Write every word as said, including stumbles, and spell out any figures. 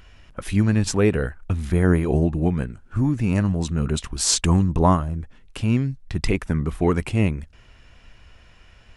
A few minutes later, a very old woman, who the animals noticed was stone blind, came to take them before the king.